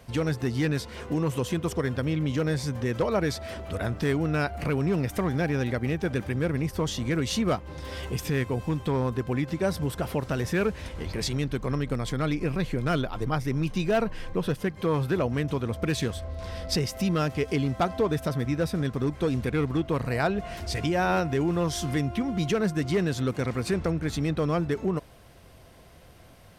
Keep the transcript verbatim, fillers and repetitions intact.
millones de yenes, unos doscientos cuarenta mil millones de dólares, durante una reunión extraordinaria del gabinete del primer ministro Shigeru Ishiba. Este conjunto de políticas busca fortalecer el crecimiento económico nacional y regional, además de mitigar los efectos del aumento de los precios. Se estima que el impacto de estas medidas en el Producto Interior Bruto real sería de unos veintiún billones de yenes, lo que representa un crecimiento anual de uno